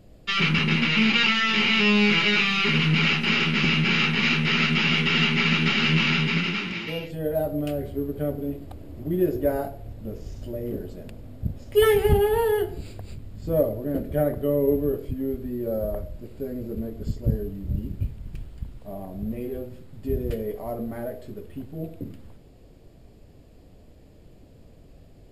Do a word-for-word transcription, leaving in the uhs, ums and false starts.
Folks here at Appomattox River Company, we just got the Slayers in. Slayer! So we're going to kind of go over a few of the, uh, the things that make the Slayer unique. Um, Native did a automatic to the people.